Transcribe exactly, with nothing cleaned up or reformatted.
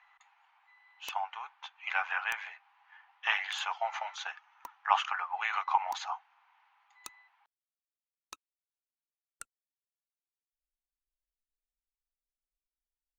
Sans doute, il avait rêvé, et il se renfonçait, lorsque le bruit recommença.